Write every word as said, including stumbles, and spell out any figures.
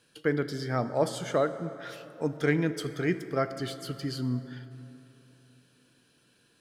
Spender, die sie haben, auszuschalten und dringen zu dritt praktisch zu diesem